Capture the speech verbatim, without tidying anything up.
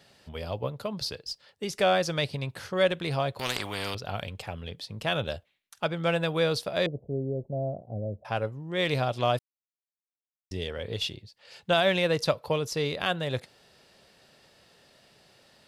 We are One Composites. These guys are making incredibly high quality wheels out in Kamloops in Canada. I've been running their wheels for over three years now, and they've had a really hard life. Zero issues. Not only are they top quality and they look